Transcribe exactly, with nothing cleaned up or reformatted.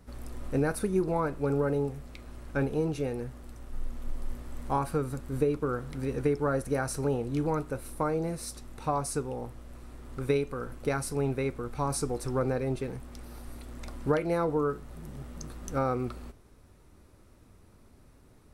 And that's what you want when running an engine off of vapor, vaporized gasoline. You want the finest possible vapor, gasoline vapor possible to run that engine. Right now we're um,